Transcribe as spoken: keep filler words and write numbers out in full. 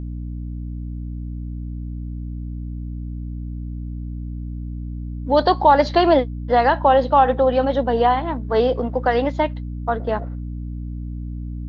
वो तो कॉलेज का ही मिल जाएगा, कॉलेज का ऑडिटोरियम में जो भैया है वही उनको करेंगे सेट। और क्या।